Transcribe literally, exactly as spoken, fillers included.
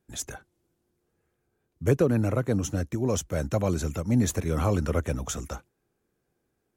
Manhattanista. Betoninen rakennus näytti ulospäin tavalliselta ministeriön hallintorakennukselta.